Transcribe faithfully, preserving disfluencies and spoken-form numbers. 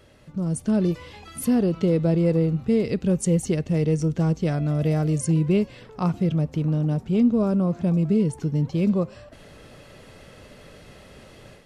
No a stali car te barijere pe procesijata i rezultati ano realizuju be afirmativno na pijengo ano hrami be studentijengo